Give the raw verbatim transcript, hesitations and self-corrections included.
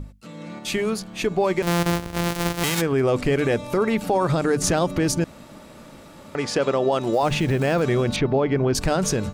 Choose Sheboygan. Conveniently located at thirty-four hundred South Business, twenty-seven oh one Washington Avenue in Sheboygan, Wisconsin.